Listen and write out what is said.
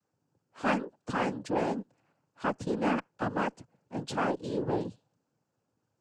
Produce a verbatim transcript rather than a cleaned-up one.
Han Tan Duen, Hatina Ahmad, and Chai Yi-wei.